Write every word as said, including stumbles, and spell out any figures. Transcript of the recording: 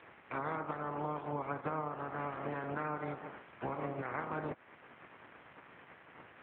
أعاذنا الله وأجارنا من النار ومن عمل